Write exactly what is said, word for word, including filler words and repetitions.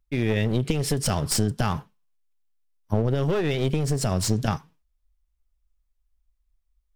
会员一定是早知道，我的会员一定是早知道。